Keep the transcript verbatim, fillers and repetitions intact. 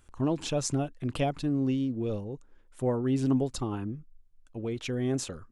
Colonel Chestnut and Captain Lee will, for a reasonable time, await your answer.